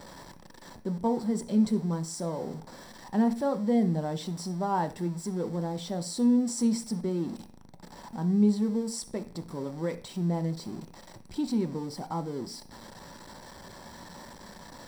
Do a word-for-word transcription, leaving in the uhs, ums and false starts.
The bolt has entered my soul, and I felt then that I should survive to exhibit what I shall soon cease to be, a miserable spectacle of wrecked humanity, pitiable to others,